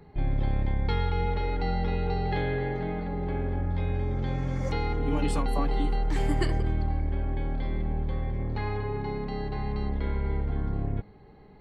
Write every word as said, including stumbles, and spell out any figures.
You wanna do something funky?